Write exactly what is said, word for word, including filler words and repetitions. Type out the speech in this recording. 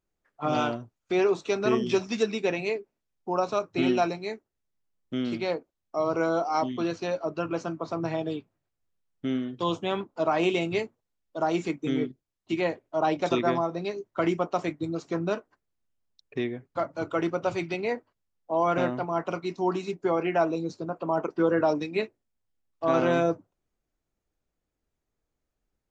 हाँ, फिर उसके अंदर हम जल्दी जल्दी करेंगे, थोड़ा सा तेल डालेंगे, ठीक है। और आपको जैसे अदरक लहसुन पसंद है नहीं तो उसमें हम राई लेंगे, राई फेंक देंगे, ठीक है। राई का तड़का मार देंगे, कड़ी पत्ता फेंक देंगे उसके अंदर, ठीक है। कड़ी पत्ता फेंक देंगे और हाँ। टमाटर की थोड़ी सी प्योरी डाल देंगे उसके अंदर, टमाटर प्योरी डाल देंगे और हाँ।